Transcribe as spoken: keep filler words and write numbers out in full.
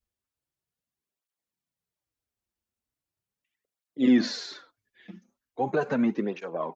Isso. Completamente medieval.